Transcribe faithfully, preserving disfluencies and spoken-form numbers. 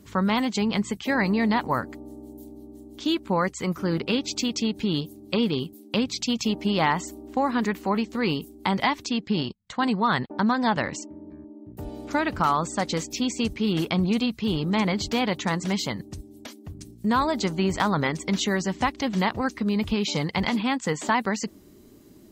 for managing and securing your network. Key ports include H T T P eighty, H T T P S four forty-three, and F T P twenty-one, among others. Protocols such as T C P and U D P manage data transmission. Knowledge of these elements ensures effective network communication and enhances cybersecurity.